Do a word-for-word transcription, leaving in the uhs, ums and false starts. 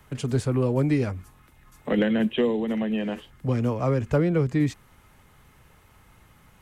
Nacho te saluda, buen día. Hola Nacho, buenas mañanas. Bueno, a ver, ¿está bien lo que estoy diciendo?